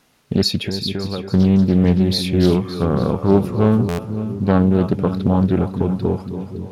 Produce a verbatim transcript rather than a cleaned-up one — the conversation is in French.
Il est situé sur la commune de Méry-sur-Rouvres, dans le département de la Côte-d'Or.